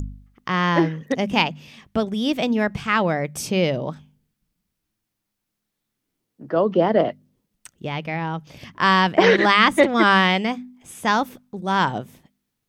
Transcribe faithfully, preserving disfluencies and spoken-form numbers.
Um, okay. Believe in your power to. Go get it. Yeah, girl. Um, and last one, self-love.